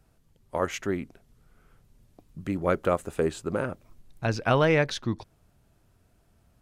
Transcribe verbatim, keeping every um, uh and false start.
our street be wiped off the face of the map. As L A X grew